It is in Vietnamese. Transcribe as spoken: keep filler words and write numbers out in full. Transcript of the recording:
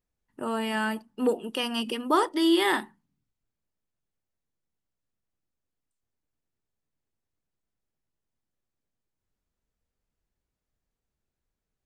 Rồi à, mụn càng ngày càng bớt đi á.